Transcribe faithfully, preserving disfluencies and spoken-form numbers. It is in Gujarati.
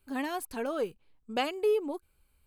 ઘણા સ્થળોએ બેન્ડી મુખ્ય